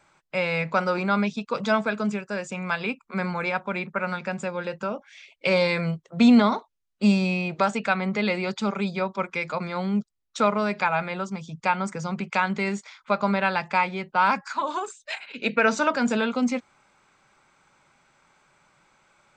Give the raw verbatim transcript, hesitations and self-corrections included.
eh, cuando vino a México. Yo no fui al concierto de Zayn Malik, me moría por ir, pero no alcancé boleto. Em, vino y básicamente le dio chorrillo porque comió un chorro de caramelos mexicanos que son picantes, fue a comer a la calle tacos, y pero solo canceló el concierto